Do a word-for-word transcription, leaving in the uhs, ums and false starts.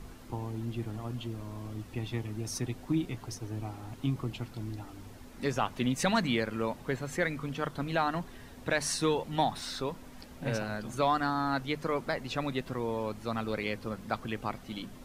poi in giro oggi ho il piacere di essere qui e questa sera in concerto a Milano. Esatto, iniziamo a dirlo, questa sera in concerto a Milano presso Mosso, esatto. eh, zona dietro, beh diciamo dietro zona Loreto, da quelle parti lì.